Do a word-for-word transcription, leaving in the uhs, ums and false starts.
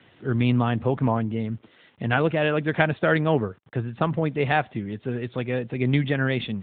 or mainline Pokemon game. And I look at it like they're kind of starting over because at some point they have to. It's a, it's like a, it's like a new generation.